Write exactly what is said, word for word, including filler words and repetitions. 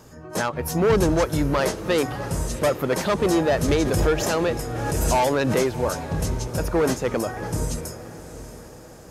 Now, it's more than what you might think, but for the company that made the first helmet, it's all in a day's work. Let's go in and take a look.